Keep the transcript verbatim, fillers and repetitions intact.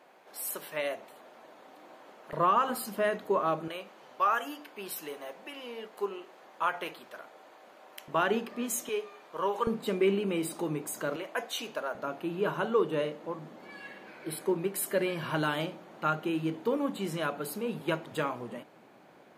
सफेद, राल सफेद को आपने बारीक पीस लेना है, बिल्कुल आटे की तरह बारीक पीस के रोगन चमेली में इसको मिक्स कर लें अच्छी तरह, ताकि ये हल हो जाए। और इसको मिक्स करें, हलाएं, ताकि ये दोनों चीजें आपस में यकजा हो जाएं।